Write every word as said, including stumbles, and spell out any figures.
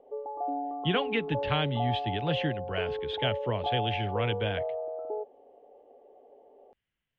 You don't get the time you used to get, unless you're in Nebraska. Scott Frost, hey, let's just run it back.